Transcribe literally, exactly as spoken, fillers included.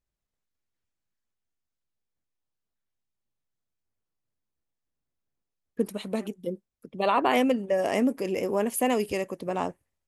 كنت بحبها جدا، كنت بلعبها ايام ال... ايام ال... وانا في ثانوي كده كنت بلعب.